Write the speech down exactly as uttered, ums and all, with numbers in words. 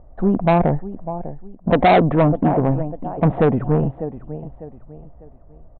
Sweet water. The guide drank eagerly, and so did we.